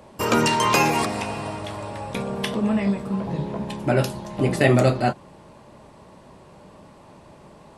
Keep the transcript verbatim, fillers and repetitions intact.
Huwag mo na yung may kumagal. Balot. Next time balot at